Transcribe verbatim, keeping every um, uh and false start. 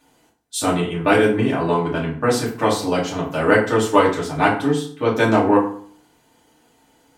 Sony invited me, along with an impressive cross-selection of directors, writers, and actors, to attend a work